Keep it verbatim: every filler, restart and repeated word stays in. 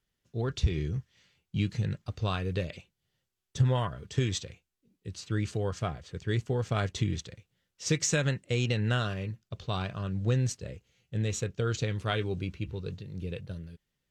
or two, you can apply today. Tomorrow, Tuesday, it's three, four, five. So three, four, five, Tuesday. Six, seven, eight, and nine apply on Wednesday. And they said Thursday and Friday will be people that didn't get it done.